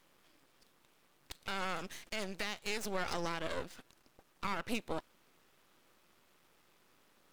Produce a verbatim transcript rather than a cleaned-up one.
Um, and that is where a lot of our people